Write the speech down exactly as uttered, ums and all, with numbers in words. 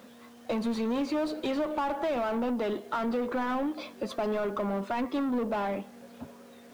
En sus inicios hizo parte de bandas del underground español como Franklin Blue Barry.